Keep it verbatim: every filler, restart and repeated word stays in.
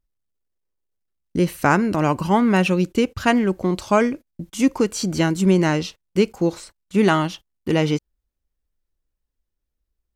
Les femmes, dans leur grande majorité, prennent le contrôle du quotidien, du ménage, des courses, du linge, de la gestion.